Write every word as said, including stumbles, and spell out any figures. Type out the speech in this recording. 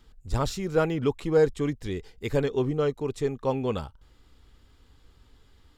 ঝাঁসির রানি লক্ষ্মীবাঈয়ের চরিত্রে এখানে অভিনয় করছেন কঙ্গনা